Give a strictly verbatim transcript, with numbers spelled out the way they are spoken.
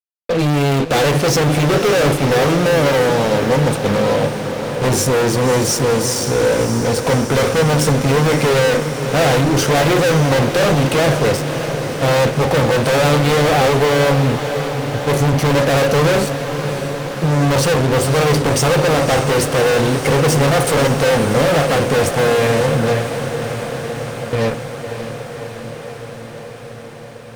Y parece sencillo, pero al final no, vamos, que no, es, es, es, es, es complejo en el sentido de que ah, hay usuarios de un montón, ¿y qué haces? Eh, poco, encontrar algo, algo que funcione para todos. No sé, vosotros habéis pensado por la parte esta del, creo que se llama frontend, ¿no? La parte esta de... de, de